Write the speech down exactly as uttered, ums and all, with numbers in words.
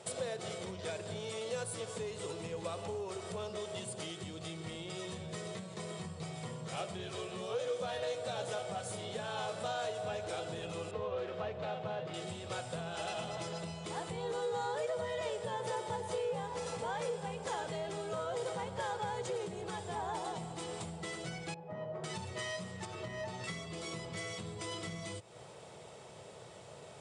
Pede do jardim, assim fez o meu amor quando despediu de mim. Cabelo loiro, vai lá em casa passear, vai, vai, cabelo loiro, vai acabar de me matar. Cabelo loiro, vai lá em casa passear, vai, vai, cabelo loiro, vai acabar de me matar.